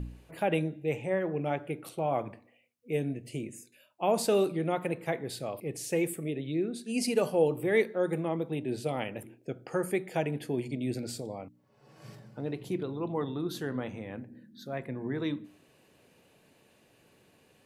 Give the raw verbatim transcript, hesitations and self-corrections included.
Cutting, the hair will not get clogged in the teeth. Also, you're not going to cut yourself. It's safe for me to use, easy to hold, very ergonomically designed. The perfect cutting tool you can use in a salon. I'm going to keep it a little more looser in my hand so I can really